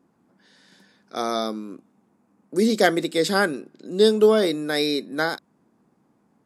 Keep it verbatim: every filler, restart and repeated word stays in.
วิธีการ mitigation เนื่องด้วยในณ